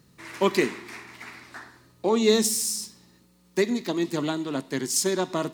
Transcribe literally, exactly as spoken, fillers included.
Ok, hoy es, técnicamente hablando, la tercera parte